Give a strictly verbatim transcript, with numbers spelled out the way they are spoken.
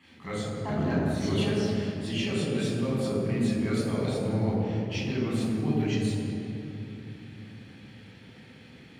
Как раз это Тогда понятно. Сейчас сейчас сейчас эта ситуация, в принципе, осталась, но четырнадцатый год очень